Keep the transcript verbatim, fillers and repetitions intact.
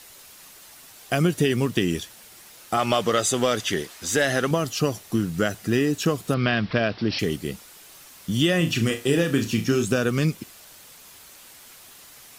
Əmir Teymur deyir, amma burası var ki, zəhrimar çox qüvvətli, çox da mənfəətli şeydir. Yiyən kimi elə bil ki, gözlərimin